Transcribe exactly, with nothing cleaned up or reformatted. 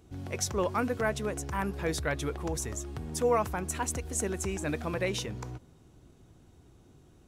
Explore undergraduate and postgraduate courses. Tour our fantastic facilities and accommodation.